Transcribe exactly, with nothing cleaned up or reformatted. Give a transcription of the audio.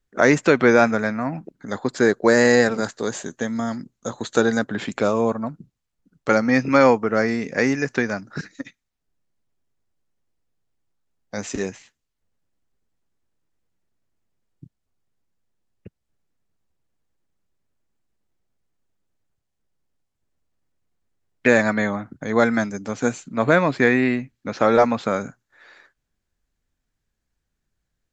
Ahí estoy pues dándole, ¿no? El ajuste de cuerdas, todo ese tema, ajustar el amplificador, ¿no? Para mí es nuevo, pero ahí, ahí le estoy dando. Así es. Bien, amigo, igualmente. Entonces, nos vemos y ahí nos hablamos. a-